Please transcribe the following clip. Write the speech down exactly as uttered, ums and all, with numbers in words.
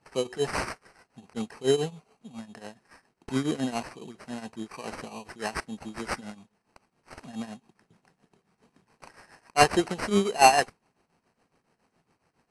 focus and think clearly, and uh, do and ask what we cannot do for ourselves. We ask in Jesus' name. Amen. Uh, so you can see uh,